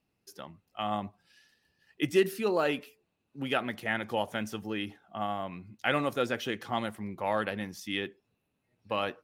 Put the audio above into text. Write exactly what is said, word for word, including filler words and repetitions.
system. Um, it did feel like we got mechanical offensively. Um, I don't know if that was actually a comment from Guard. I didn't see it, but